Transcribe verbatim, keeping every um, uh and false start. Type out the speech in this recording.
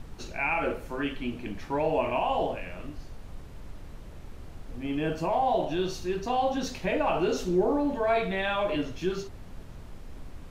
It's out of freaking control on all ends. I mean, it's all just, it's all just chaos. This world right now is just